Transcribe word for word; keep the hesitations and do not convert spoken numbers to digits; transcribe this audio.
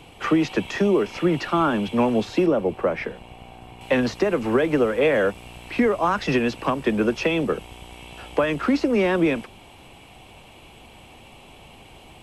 increased to two or three times normal sea level pressure. And instead of regular air, pure oxygen is pumped into the chamber. By increasing the ambient